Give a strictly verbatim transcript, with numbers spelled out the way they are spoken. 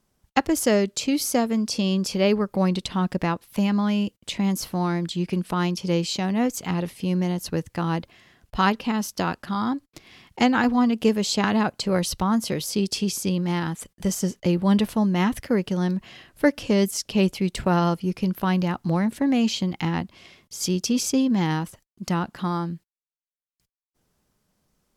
Episode two seventeen. Today we're going to talk about Family Transformed. You can find today's show notes at a few minutes with god podcast dot com. And I want to give a shout out to our sponsor, C T C Math. This is a wonderful math curriculum for kids K through twelve. You can find out more information at c t c math dot com.